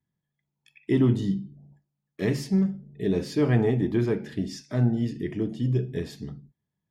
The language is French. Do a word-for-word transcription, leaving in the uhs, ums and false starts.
Élodie Esme est la sœur aînée des deux actrices Anne-Lise et Clotilde Esme.